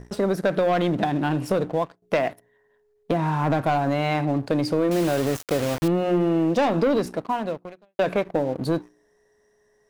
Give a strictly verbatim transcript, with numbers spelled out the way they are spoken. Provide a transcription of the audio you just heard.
私がぶつかって終わりみたいになりそうで怖くて。いやー、だからね、本当にそういう面のあれですけど。うーん、じゃあどうですか？カナダはこれからじゃあ結構ずっ